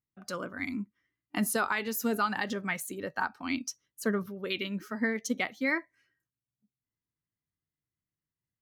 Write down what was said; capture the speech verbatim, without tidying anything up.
delivering. And so I just was on the edge of my seat at that point, sort of waiting for her to get here.